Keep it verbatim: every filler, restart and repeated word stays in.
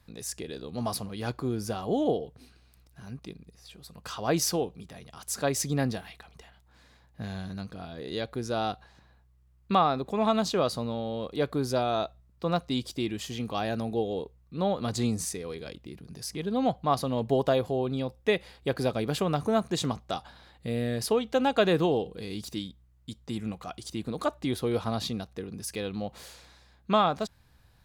んですけれども、まあそのヤクザをなんて言うんでしょう、そのかわいそうみたいに扱いすぎなんじゃないかみたいな、うん、なんかヤクザ、まあこの話はそのヤクザとなって生きている主人公綾野剛の、まあ、人生を描いているんですけれども、まあその暴対法によってヤクザが居場所をなくなってしまった、えー、そういった中でどう、えー、生きていいっているのか生きていくのかっていうそういう話になってるんですけれども、まあ